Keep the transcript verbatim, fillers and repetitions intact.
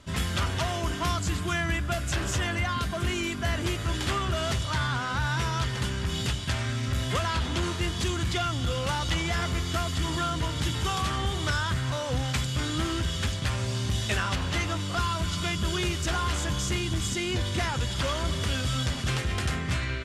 My old horse is weary, but sincerely I believe that he can pull us out. Well, I've moved into the jungle of the agricultural rumble to grow my own food. And I'll dig a flower, scrape the weeds till I succeed and see the cabbage growing through.